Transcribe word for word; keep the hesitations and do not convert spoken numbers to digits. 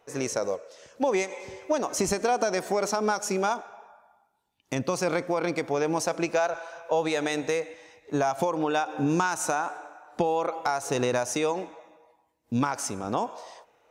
deslizador. Muy bien, bueno, si se trata de fuerza máxima, entonces recuerden que podemos aplicar obviamente la fórmula masa por aceleración máxima, ¿no?